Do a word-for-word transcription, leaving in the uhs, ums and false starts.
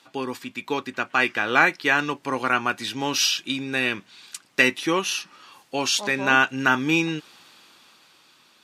απορροφητικότητα πάει καλά και αν ο προγραμματισμός είναι τέτοιος ώστε uh-huh. να, να μην